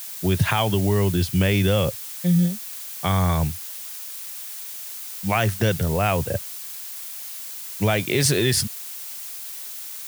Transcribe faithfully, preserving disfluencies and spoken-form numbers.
with how the world is made up, mm-hmm. um, life doesn't allow that. Like it's it's